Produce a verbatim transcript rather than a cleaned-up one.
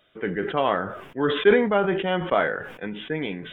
with a guitar, were sitting by the campfire and singing